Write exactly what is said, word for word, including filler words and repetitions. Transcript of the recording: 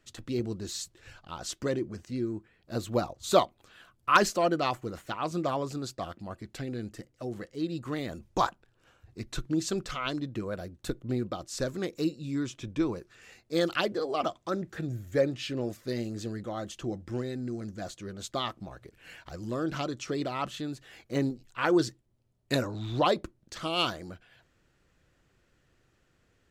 to be able to uh, spread it with you as well. So I started off with one thousand dollars in the stock market, turned it into over eighty grand, but it took me some time to do it. It took me about seven to eight years to do it. And I did a lot of unconventional things in regards to a brand new investor in the stock market. I learned how to trade options, and I was at a ripe time